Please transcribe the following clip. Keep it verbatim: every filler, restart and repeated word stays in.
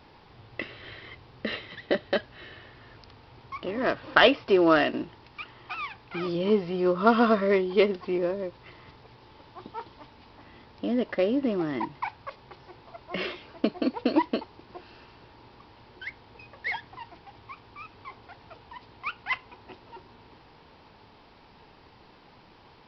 You're a feisty one. Yes, you are. Yes, you are. You're the crazy one.